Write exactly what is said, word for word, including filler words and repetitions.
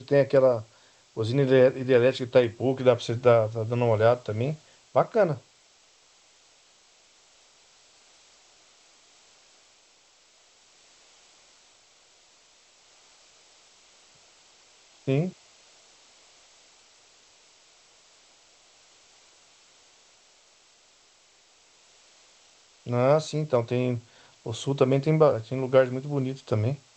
tem aquela usina hidre- hidrelétrica de Itaipu, que dá pra você dar, tá dando uma olhada também. Bacana. Sim. Ah, sim, então tem. O sul também tem, ba- tem lugares muito bonitos também.